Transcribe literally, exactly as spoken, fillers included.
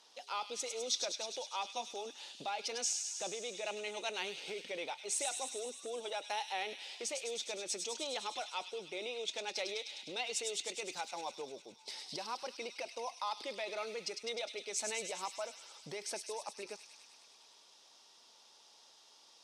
आप इसे यूज करते हो तो आपका फोन बाय चांस कभी भी गर्म नहीं होगा, ना ही हीट करेगा। इससे आपका फोन कूल हो जाता है एंड इसे यूज करने से, जो कि यहाँ पर आपको डेली यूज करना चाहिए। मैं इसे यूज करके दिखाता हूँ आप लोगों को। यहाँ पर क्लिक करते हो, आपके बैकग्राउंड में जितने भी एप्लीकेशन है यहाँ पर देख सकते हो। एप्लीकेशन